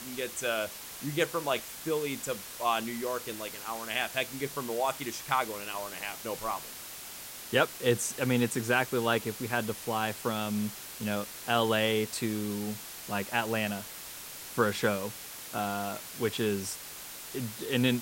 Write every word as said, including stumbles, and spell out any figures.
can get to, you can get from like Philly to uh, New York in like an hour and a half. Heck, you can get from Milwaukee to Chicago in an hour and a half, no problem. Yep, it's. I mean, it's exactly like if we had to fly from, you know, L A to like Atlanta for a show, uh, which is, and in